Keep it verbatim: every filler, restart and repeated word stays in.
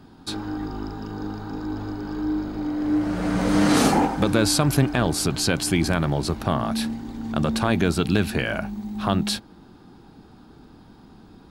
But there's something else that sets these animals apart, and the tigers that live here hunt